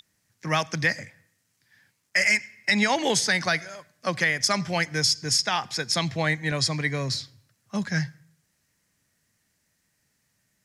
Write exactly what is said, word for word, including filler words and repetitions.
throughout the day. And, and you almost think like, okay, at some point this, this stops. At some point, you know, somebody goes, okay.